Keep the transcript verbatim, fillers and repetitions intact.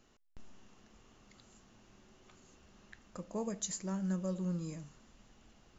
какого числа новолуние